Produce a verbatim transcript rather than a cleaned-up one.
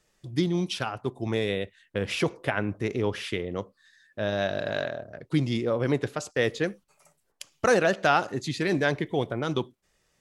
denunciato come eh, scioccante e osceno. Eh, quindi ovviamente fa specie, però in realtà eh, ci si rende anche conto, andando